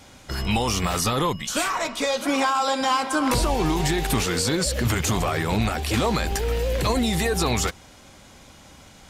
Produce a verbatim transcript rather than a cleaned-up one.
Można zarobić. Są ludzie, którzy zysk wyczuwają na kilometr. Oni wiedzą, że